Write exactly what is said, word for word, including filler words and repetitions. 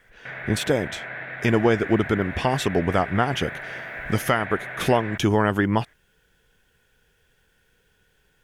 Instead, in a way that would have been impossible without magic, the fabric clung to her every muscle.